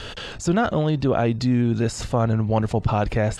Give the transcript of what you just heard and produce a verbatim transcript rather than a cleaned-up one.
So not only do I do this fun and wonderful podcast